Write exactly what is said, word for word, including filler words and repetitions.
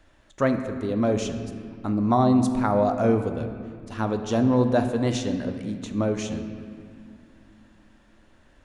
Strength of the emotions, and the mind's power over them, to have a general definition of each emotion.